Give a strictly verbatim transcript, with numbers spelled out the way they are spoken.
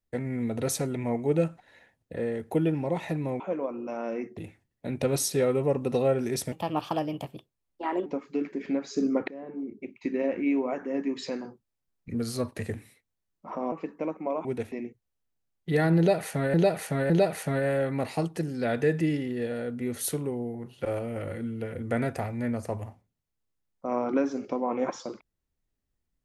كان المدرسة اللي موجودة آه، كل المراحل موجودة. حلو ولا ايه؟ انت بس يعتبر بتغير الاسم بتاع المرحلة اللي انت فيها. يعني انت فضلت في نفس المكان ابتدائي واعدادي وثانوي؟ بالظبط كده. ها، في الثلاث مراحل موجودة فيه. التاني. يعني لا ف لا ف لا في مرحلة الإعدادي آه، بيفصلوا ال- ال- البنات عننا طبعا. اه، لازم طبعا يحصل.